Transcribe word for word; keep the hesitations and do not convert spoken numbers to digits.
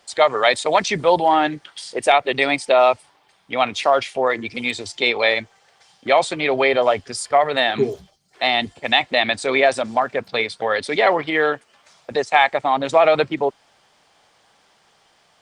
discover, right? So once you build one, it's out there doing stuff. You want to charge for it, and you can use this gateway. You also need a way to like discover them cool. and connect them. And so he has a marketplace for it. So yeah, we're here at this hackathon. There's a lot of other people